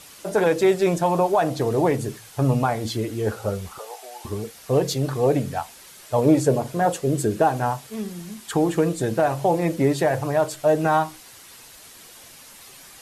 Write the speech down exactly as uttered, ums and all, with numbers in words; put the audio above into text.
这个接近差不多万九的位置，他们卖一些也很合乎合合情合理的、啊，懂意思吗？他们要存子弹啊，嗯，储存子弹，后面跌下来他们要撑啊。